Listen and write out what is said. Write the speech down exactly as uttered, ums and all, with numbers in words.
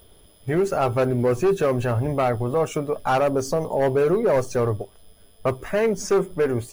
دیروز اولین بازی جام جهانی برگزار شد و عربستان آبروی آسیا رو برد و پنج صفر به روسیه